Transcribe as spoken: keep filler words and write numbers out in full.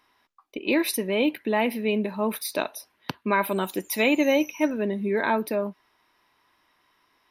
De eerste week blijven we in de hoofdstad, maar vanaf de tweede week hebben we een huurauto.